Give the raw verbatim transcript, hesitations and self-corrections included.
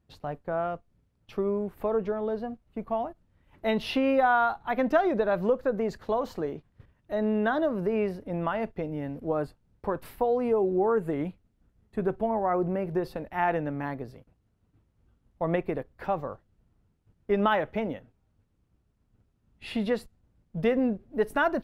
It's like uh, true photojournalism, if you call it. And she, uh, I can tell you that I've looked at these closely, and none of these, in my opinion, was portfolio worthy to the point where I would make this an ad in a magazine or make it a cover, in my opinion. She just didn't, it's not that